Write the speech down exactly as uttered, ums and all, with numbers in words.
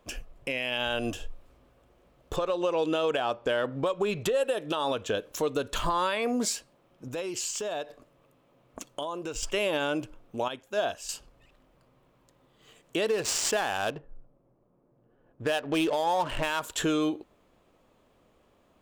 and put a little note out there, but we did acknowledge it for the times they sit on the stand like this. It is sad that we all have to